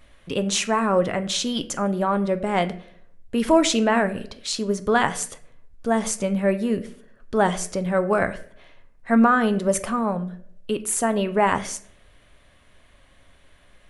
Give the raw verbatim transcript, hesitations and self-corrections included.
in shroud and sheet on yonder bed. Before she married, she was blessed, blessed in her youth, blessed in her worth. Her mind was calm, its sunny rest